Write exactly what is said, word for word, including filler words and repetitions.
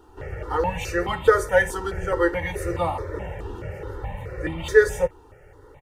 आणि शेवटच्या स्थायी समितीच्या बैठकीत सुद्धा तीनशे